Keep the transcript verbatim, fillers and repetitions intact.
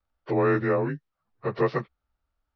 هواية دي أوي. فأنت مثلا